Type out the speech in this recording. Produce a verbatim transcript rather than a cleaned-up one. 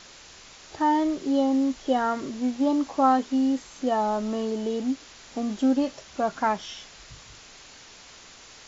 Tan Ean Kiam, Vivien Quahe Seah Mei Lin and Judith Prakash